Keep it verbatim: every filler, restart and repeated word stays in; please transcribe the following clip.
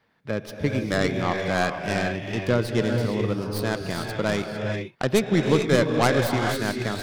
that's piggybacking off that, and it does get into a little bit of the snap counts. But I, I think we've looked at wide receiver snap counts